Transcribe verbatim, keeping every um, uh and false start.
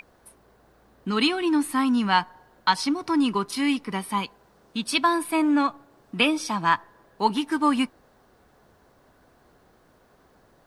乗り降りの際には足元にご注意ください。いちばん線の電車は荻窪行き